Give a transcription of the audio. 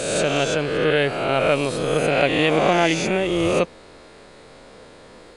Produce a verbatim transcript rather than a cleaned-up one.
przedmeczem, których na pewno nie wykonaliśmy i